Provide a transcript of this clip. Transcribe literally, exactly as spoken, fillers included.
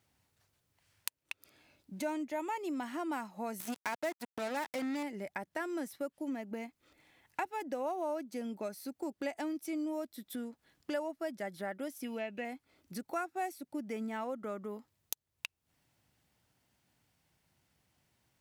John Dramani Mahama xɔ zi abe dukplɔla ene le Atamus ƒe ku megbe. Eƒe dɔwɔwɔwo dze ŋgɔ suku kple eŋutinuwo tutu kple woƒe dzadzraɖo si wɔe be dukɔa ƒe sukudenyawo ɖɔ ɖo.